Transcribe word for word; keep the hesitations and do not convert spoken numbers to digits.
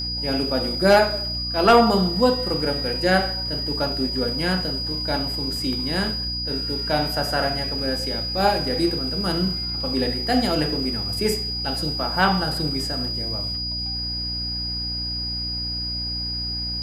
Jangan lupa juga kalau membuat program kerja, tentukan tujuannya, tentukan fungsinya, tentukan sasarannya kepada siapa. Jadi teman-teman apabila ditanya oleh pembina OSIS langsung paham, langsung bisa menjawab.